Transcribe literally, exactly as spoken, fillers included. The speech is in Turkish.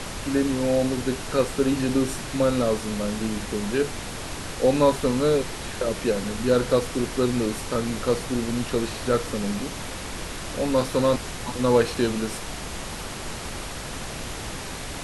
bilemiyorum, ama buradaki kasları iyice de ısıtman lazım bence ilk önce. Ondan sonra şey yap yani, diğer kas gruplarını da ısıt, hangi kas grubunu çalışacaksan oldu. Ondan sonra ona başlayabilirsin.